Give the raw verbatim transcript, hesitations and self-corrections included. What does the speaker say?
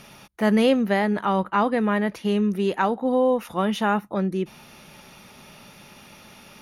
Daneben werden auch allgemeine Themen wie Alkohol, Freundschaft und die